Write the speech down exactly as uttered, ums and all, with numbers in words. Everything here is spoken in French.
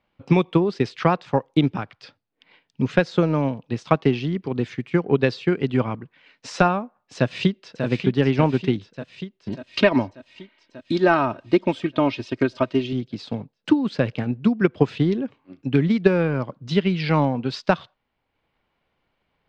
Notre motto, c'est Strat for Impact. Nous façonnons des stratégies pour des futurs audacieux et durables. Ça, ça fit ça avec fit, le dirigeant de fit, T I. Ça fit, ça clairement. Ça fit, ça fit. Il a des consultants chez Circle Strategy qui sont tous avec un double profil de leaders, dirigeants, de start